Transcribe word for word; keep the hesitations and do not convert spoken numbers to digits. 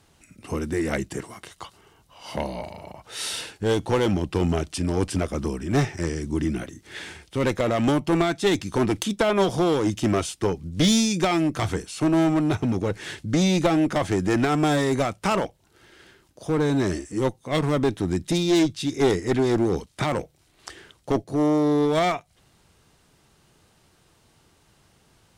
それで焼いてるわけか。はあ。えー、これ元町の大津中通りね、えー、ぐりなり。それから元町駅、今度北の方行きますと、ビーガンカフェ。その名もこれ、ビーガンカフェで名前がタロ。これね、よくアルファベットで ティーエイチエーエルエルオー、タロ。ここは、